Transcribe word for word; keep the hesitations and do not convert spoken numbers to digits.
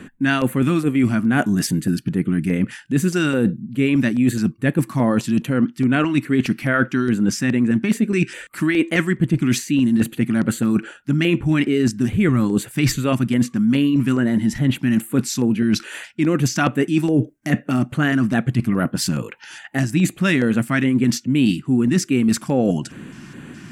Now, for those of you who have not listened to this particular game, this is a game that uses a deck of cards to determine to not only create your characters and the settings and basically create every particular scene in this particular episode. The main point is the heroes faces off against the main villain and his henchmen and foot soldiers in order to stop the evil ep- uh, plan of that particular episode. As these players are fighting against me, who in this game is called